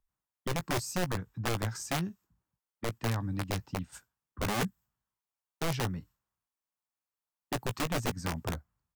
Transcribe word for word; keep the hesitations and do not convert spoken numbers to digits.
il est possible d'inverser les termes négatifs plus et jamais. Écoutez les exemples.